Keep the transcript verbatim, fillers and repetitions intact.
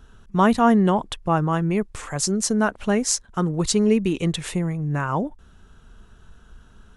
Might I not, by my mere presence in that place, unwittingly be interfering now?